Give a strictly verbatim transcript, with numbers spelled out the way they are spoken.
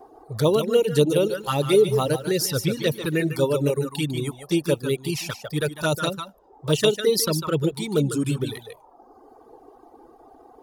Governor general आगे भारत में सभी लेफ्टिनेंट गवर्नरों की नियुक्ति करने की शक्ति रखता था, बशर्ते संप्रभु की मंजूरी मिले।